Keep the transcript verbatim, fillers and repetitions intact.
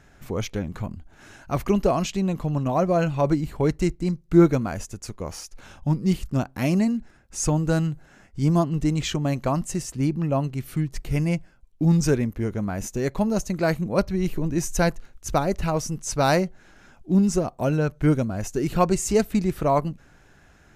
vorstellen kann. Aufgrund der anstehenden Kommunalwahl habe ich heute den Bürgermeister zu Gast. Und nicht nur einen, sondern jemanden, den ich schon mein ganzes Leben lang gefühlt kenne, unseren Bürgermeister. Er kommt aus dem gleichen Ort wie ich und ist seit zweitausendzwei unser aller Bürgermeister. Ich habe sehr viele Fragen